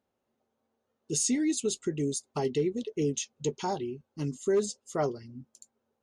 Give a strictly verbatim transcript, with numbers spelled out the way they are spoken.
The series was produced by David H. DePatie and Friz Freleng.